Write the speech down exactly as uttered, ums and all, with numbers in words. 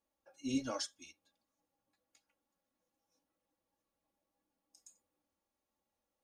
i inhòspit.